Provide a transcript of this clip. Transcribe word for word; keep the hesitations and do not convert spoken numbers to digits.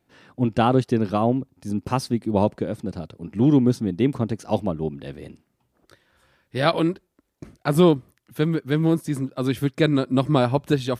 und dadurch den Raum, diesen Passweg überhaupt geöffnet hat. Und Ludo müssen wir in dem Kontext auch mal lobend erwähnen. Ja, und also, wenn wir, wenn wir uns diesen, also ich würde gerne nochmal hauptsächlich auf